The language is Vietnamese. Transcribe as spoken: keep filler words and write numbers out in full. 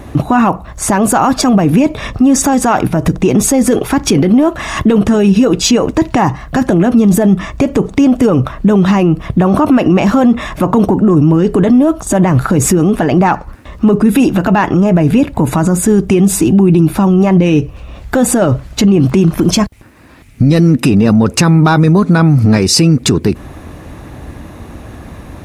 khoa học, sáng rõ trong bài viết như soi dọi vào thực tiễn xây dựng phát triển đất nước, đồng thời hiệu triệu tất cả các tầng lớp nhân dân tiếp tục tin tưởng, đồng hành, đóng góp mạnh mẽ hơn vào công cuộc đổi mới của đất nước do Đảng khởi xướng và lãnh đạo. Mời quý vị và các bạn nghe bài viết của Phó Giáo sư Tiến sĩ Bùi Đình Phong nhan đề Cơ sở cho niềm tin vững chắc. Nhân kỷ niệm một trăm ba mươi mốt năm ngày sinh Chủ tịch